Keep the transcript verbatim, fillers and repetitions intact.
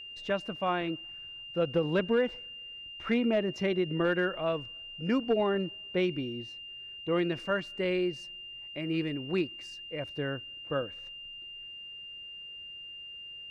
justifying the deliberate, premeditated murder of newborn babies during the first days and even weeks after birth.